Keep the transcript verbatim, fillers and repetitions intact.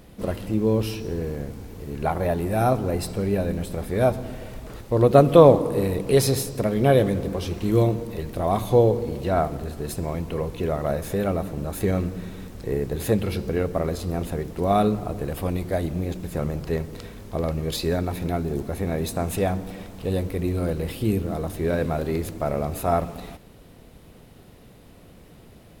Atractivos, eh, la realidad, la historia de nuestra ciudad. Por lo tanto, eh, es extraordinariamente positivo el trabajo, y ya desde este momento lo quiero agradecer a la Fundación eh, del Centro Superior para la Enseñanza Virtual, a Telefónica y muy especialmente a la Universidad Nacional de Educación a Distancia, que hayan querido elegir a la ciudad de Madrid para lanzar